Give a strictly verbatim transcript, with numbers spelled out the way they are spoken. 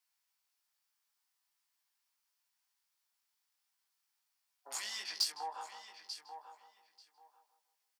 Oui, effectivement, oui, effectivement, oui, effectivement.